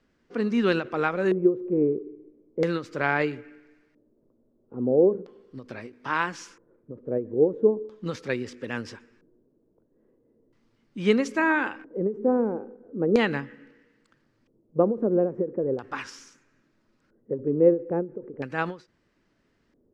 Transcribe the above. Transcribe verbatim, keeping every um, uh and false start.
aprendido en la palabra de Dios que Él nos trae amor, nos trae paz, nos trae gozo, nos trae esperanza. Y en esta, en esta mañana vamos a hablar acerca de la paz. El primer canto que cantamos